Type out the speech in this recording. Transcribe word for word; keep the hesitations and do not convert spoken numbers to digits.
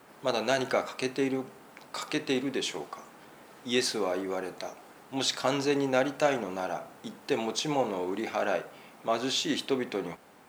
まだ何か欠けている、欠けているでしょうか。イエスは言われた。もし完全になりたいのなら、行って持ち物を売り払い、貧しい人々に